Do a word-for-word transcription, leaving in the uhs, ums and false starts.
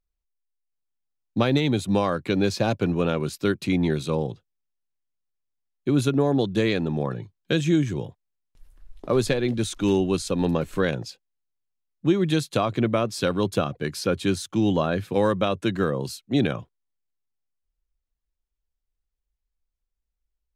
My name is Mark, and this happened when I was thirteen years old. It was a normal day in the morning, as usual. I was heading to school with some of my friends. We were just talking about several topics, such as school life or about the girls, you know.